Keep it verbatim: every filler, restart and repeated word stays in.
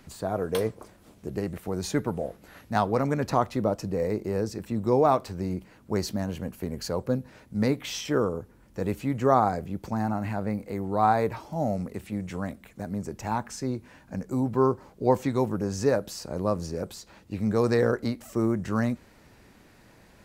Saturday, the day before the Super Bowl. Now, what I'm going to talk to you about today is if you go out to the Waste Management Phoenix Open, make sure that if you drive, you plan on having a ride home if you drink. That means a taxi, an Uber, or if you go over to Zips, I love Zips, you can go there, eat food, drink.